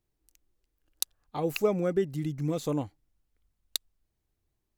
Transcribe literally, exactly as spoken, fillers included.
Au fua muai be diri juma sono.